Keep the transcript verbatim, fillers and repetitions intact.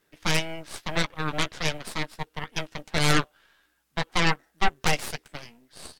things, the rudimentary in the sense that they're infantile, but they're, they're basic things.